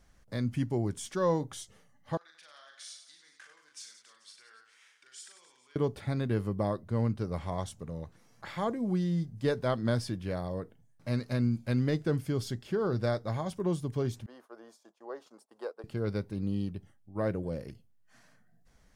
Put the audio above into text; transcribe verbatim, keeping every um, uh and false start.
And people with strokes, heart attacks, even COVID symptoms, they're, they're still a little tentative about going to the hospital. How do we get that message out and, and, and make them feel secure that the hospital is the place to be for these situations to get the care that they need right away?